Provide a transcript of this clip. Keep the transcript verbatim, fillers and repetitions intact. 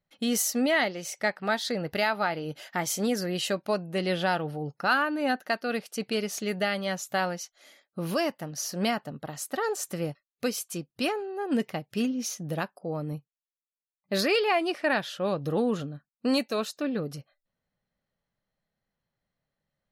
и смялись, как машины при аварии, а снизу еще поддали жару вулканы, от которых теперь и следа не осталось. В этом смятом пространстве постепенно накопились драконы. Жили они хорошо, дружно, не то что люди.